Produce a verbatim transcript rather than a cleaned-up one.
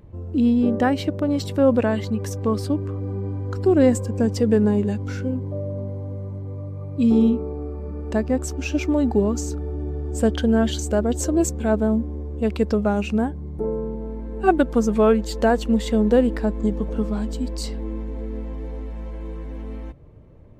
i daj się ponieść wyobraźni w sposób, który jest dla Ciebie najlepszy. I tak jak słyszysz mój głos, zaczynasz zdawać sobie sprawę, jakie to ważne, aby pozwolić dać mu się delikatnie poprowadzić.